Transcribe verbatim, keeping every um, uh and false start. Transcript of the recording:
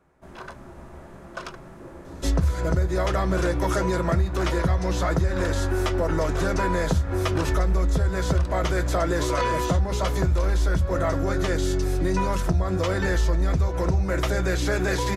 En media hora me recoge mi hermanito y llegamos a Yeles, por los Llévenes, buscando cheles en par de chales. Estamos haciendo eses por Argüelles, niños fumando L, soñando con un Mercedes Edes.